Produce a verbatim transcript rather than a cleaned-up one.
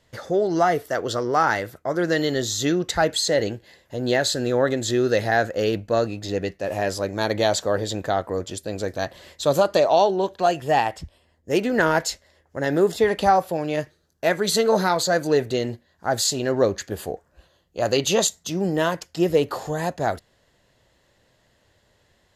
whole life that was alive, other than in a zoo-type setting. And yes, in the Oregon Zoo, they have a bug exhibit that has, like, Madagascar, hissing cockroaches, things like that. So I thought they all looked like that. They do not. When I moved here to California, every single house I've lived in, I've seen a roach before. Yeah, they just do not give a crap out.